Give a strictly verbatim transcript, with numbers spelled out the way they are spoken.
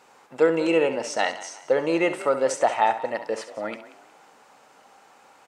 they're needed in a sense. They're needed for this to happen at this point.